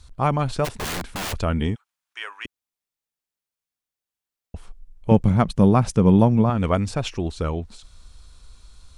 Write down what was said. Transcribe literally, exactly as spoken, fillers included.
I myself named for what I knew be a re- or perhaps the last of a long line of ancestral selves.